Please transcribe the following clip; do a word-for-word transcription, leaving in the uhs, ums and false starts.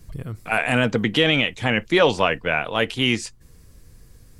Yeah. Uh, and at the beginning, it kind of feels like that. Like he's